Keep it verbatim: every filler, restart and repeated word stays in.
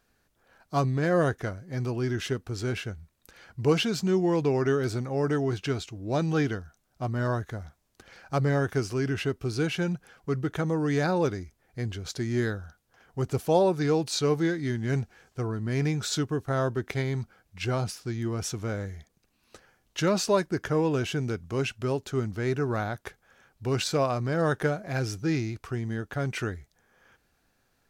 America in the leadership position. Bush's New World Order is an order with just one leader, America. America's leadership position would become a reality in just a year. With the fall of the old Soviet Union, the remaining superpower became just the U S of A. Just like the coalition that Bush built to invade Iraq, Bush saw America as the premier country.